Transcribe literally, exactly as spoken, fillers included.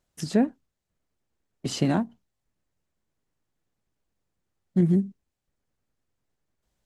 Sıcı bir şeyler. Hı hı.